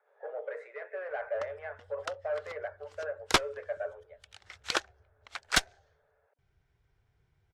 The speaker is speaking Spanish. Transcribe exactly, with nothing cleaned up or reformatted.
Como presidente de la Academia, formó parte de la Junta de Museos de Cataluña.